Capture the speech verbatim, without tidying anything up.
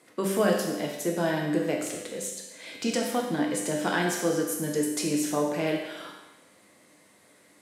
bevor er zum F C Bayern gewechselt ist. Dieter Vottner ist der Vereinsvorsitzende des T S V Pähl